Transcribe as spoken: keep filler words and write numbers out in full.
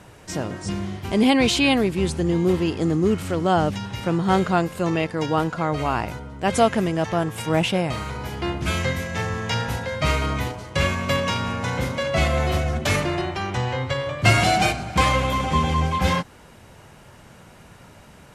And Henry Sheehan reviews the new movie In the Mood for Love from Hong Kong filmmaker Wong Kar-wai. That's all coming up on Fresh Air.